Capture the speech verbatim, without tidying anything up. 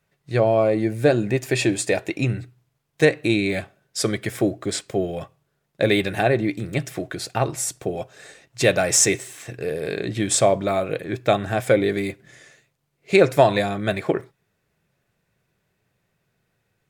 Jag är ju väldigt förtjust i att det inte är så mycket fokus på, eller i den här är det ju inget fokus alls på Jedi, Sith, eh, ljussablar, utan här följer vi helt vanliga människor.